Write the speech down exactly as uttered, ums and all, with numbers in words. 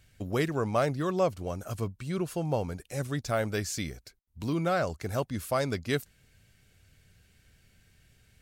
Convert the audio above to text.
A way to remind your loved one of a beautiful moment every time they see it. Blue Nile can help you find the gift